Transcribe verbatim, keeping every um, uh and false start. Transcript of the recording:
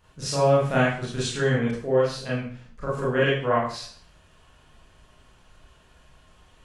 The soil, in fact, was bestrewn with quartz and porphyritic rocks.